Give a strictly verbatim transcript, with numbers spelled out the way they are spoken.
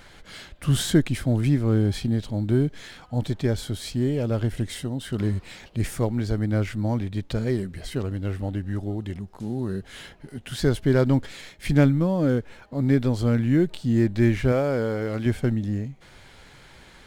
Tous ceux qui font vivre Ciné trente-deux ont été associés à la réflexion sur les, les formes, les aménagements, les détails, et bien sûr l'aménagement des bureaux, des locaux, euh, tous ces aspects-là. Donc finalement, euh, on est dans un lieu qui est déjà euh, un lieu familier.